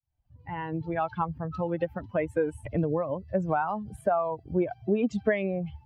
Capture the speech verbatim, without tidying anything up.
and we all come from totally different places in the world as well. So we we each bring